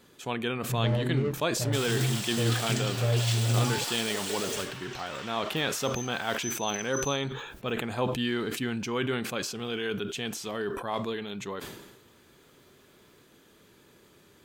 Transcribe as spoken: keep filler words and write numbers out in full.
Just want to get into flying. You can Flight Simulator can give you kind of an understanding of what it's like to be a pilot. Now, it can't supplement actually flying an airplane, but it can help you. If you enjoy doing Flight Simulator, the chances are you're probably going to enjoy